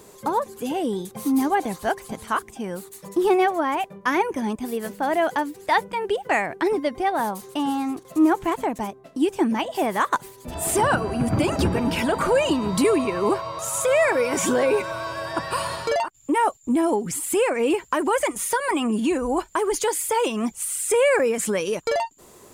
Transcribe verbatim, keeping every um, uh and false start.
All day. No other books to talk to. You know what? I'm going to leave a photo of Dustin Bieber under the pillow. And no pressure, but you two might hit it off. So, you think you can kill a queen, do you? Seriously? No, no, Siri. I wasn't summoning you. I was just saying, seriously.